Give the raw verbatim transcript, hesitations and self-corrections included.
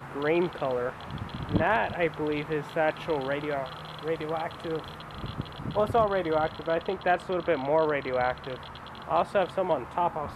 green color. And that, I believe, is actual radio radioactive. Well, it's all radioactive, but I think that's a little bit more radioactive. I also have some on top. I'll